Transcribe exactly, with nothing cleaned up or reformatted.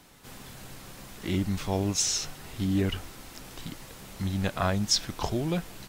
Ebenfalls hier die Mine eins für Kohle.